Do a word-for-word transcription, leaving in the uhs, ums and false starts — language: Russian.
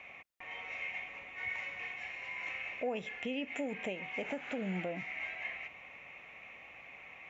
Ой, перепутай, это тумбы.